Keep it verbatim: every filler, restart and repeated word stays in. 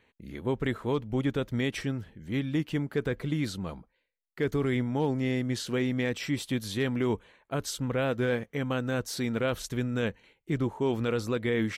его приход будет отмечен великим катаклизмом, который молниями своими очистит землю от смрада эманаций нравственно и духовно разлагающих